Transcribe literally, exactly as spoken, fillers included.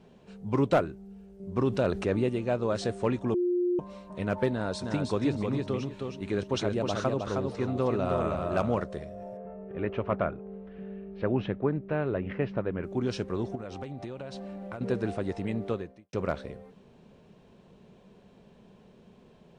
Brutal, brutal, que había llegado a ese folículo en apenas cinco o diez minutos, minutos y que después había bajado, bajado produciendo la, la muerte, el hecho fatal. Según se cuenta, la ingesta de mercurio se produjo unas veinte horas antes del fallecimiento de Tycho Brahe.